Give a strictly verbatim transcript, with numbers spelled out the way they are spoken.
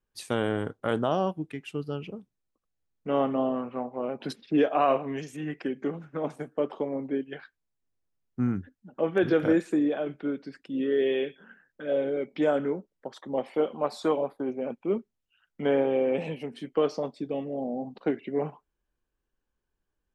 Tu fais un, un art ou quelque chose dans le genre? Non, non, genre, euh, tout ce qui est art, musique et tout, non, c'est pas trop mon délire. Hmm, En fait, j'avais ok. essayé un peu tout ce qui est euh, piano, parce que ma, fe- ma sœur en faisait un peu, mais je me suis pas senti dans mon truc, tu vois.